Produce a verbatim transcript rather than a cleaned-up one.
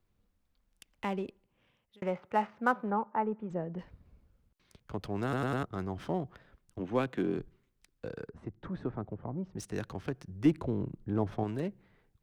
Allez, je laisse place maintenant à l'épisode. Quand on a un enfant, on voit que euh, c'est tout sauf un conformisme. C'est-à-dire qu'en fait, dès que l'enfant naît,